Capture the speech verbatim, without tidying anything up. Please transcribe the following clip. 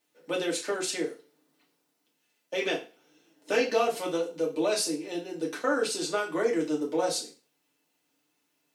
But there's curse here. Amen. Thank God for the, the blessing. And, and the curse is not greater than the blessing.